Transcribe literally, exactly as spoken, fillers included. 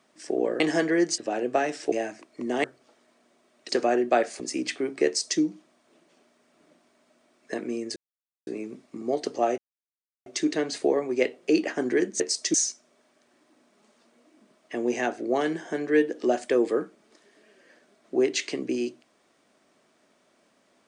four. nine hundreds divided by four. We have nine divided by four. Each group gets two. That means we multiply two times four and we get eight hundreds. It's two. And we have one hundred left over, which can be